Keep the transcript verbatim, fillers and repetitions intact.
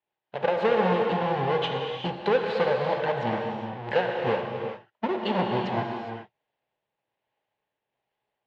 Образованный или не очень, и тот все равно один. Гарпия. Ну или ведьма.